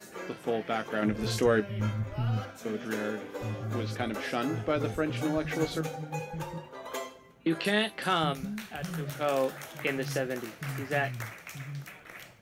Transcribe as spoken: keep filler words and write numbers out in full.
the full background of the story. Baudrillard was kind of shunned by the French intellectual circle. You can't come at Foucault in the seventies. He's at